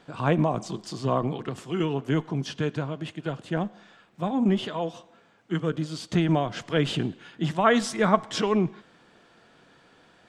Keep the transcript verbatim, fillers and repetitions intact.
Heimat sozusagen oder frühere Wirkungsstätte, habe ich gedacht, ja, warum nicht auch über dieses Thema sprechen? Ich weiß, ihr habt schon